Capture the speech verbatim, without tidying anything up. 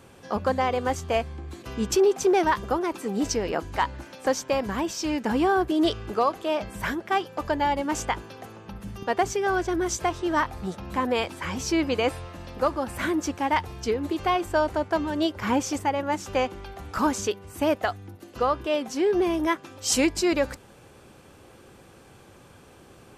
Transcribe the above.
行われまして、いちにちめはごがつにじゅうよっか、そして毎週土曜日に合計さんかい行われました。私がお邪魔した日はみっかめ最終日です。ごごさんじから準備体操とともに開始されまして、講師生徒合計じゅうめいが集中力